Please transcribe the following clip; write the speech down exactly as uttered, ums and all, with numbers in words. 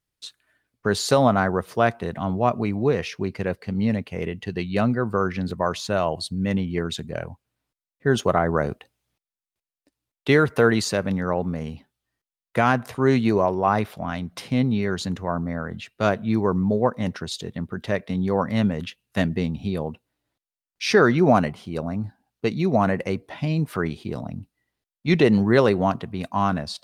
Priscilla and I reflected on what we wish we could have communicated to the younger versions of ourselves many years ago. Here's what I wrote. Dear thirty-seven-year-old me, God threw you a lifeline ten years into our marriage, but you were more interested in protecting your image than being healed. Sure, you wanted healing, but you wanted a pain-free healing. You didn't really want to be honest